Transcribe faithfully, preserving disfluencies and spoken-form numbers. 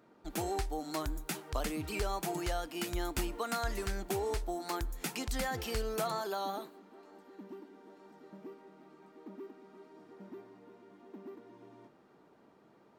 Popo man, paredi ya boya Kenya kuipana Limpopo man, kitu ya kilala.